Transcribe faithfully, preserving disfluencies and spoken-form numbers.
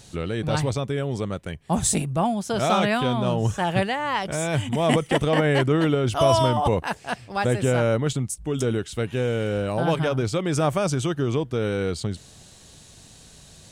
Là, là il est ouais. à soixante et onze ce matin. Oh, c'est bon, ça, soixante et onze. Ah, que non. Ça relaxe. hein, moi, en bas de quatre-vingt-deux, là, je pense oh! même pas. ouais, fait c'est que, ça. Euh, moi, je suis une petite poule de luxe. Fait que, euh, on uh-huh. va regarder ça. Mes enfants, c'est sûr qu'eux autres euh, sont...